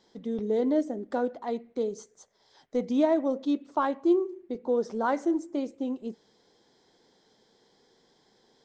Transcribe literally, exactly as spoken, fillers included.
to do learners and code eight tests. The D A will keep fighting because license testing is